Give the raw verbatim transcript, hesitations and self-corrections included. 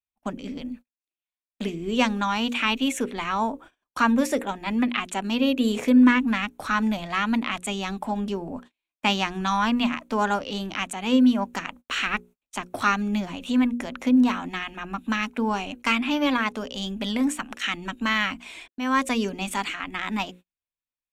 คนอื่นหรืออย่างน้อยท้ายที่สุดแล้วความรู้สึกเหล่านั้นมันอาจจะไม่ได้ดีขึ้นมากนักความเหนื่อยล้ามันอาจจะยังคงอยู่แต่อย่างน้อยเนี่ยตัวเราเองอาจจะได้มีโอกาสพักจากความเหนื่อยที่มันเกิดขึ้นยาวนานมามากๆด้วยการให้เวลาตัวเองเป็นเรื่องสำคัญมากๆไม่ว่าจะอยู่ในสถานะไหน